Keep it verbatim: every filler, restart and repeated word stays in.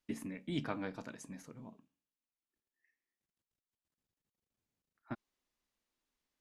ですね。いい考え方ですね、それは。はい。